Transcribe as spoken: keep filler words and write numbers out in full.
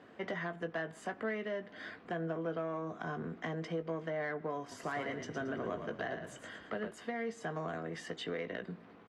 to have the beds separated, then the little um, end table there will slide, slide into, into the, the middle, middle of the beds, beds. But it's very similarly situated.